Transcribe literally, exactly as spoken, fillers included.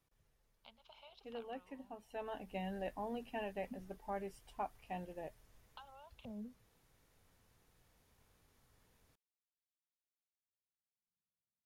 If elected Halsema again, the only candidate is the party's top candidate. Oh, okay.